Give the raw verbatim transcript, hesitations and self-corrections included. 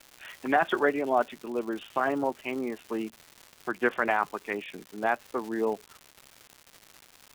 And that's what Radiant Logic delivers simultaneously for different applications. And that's the real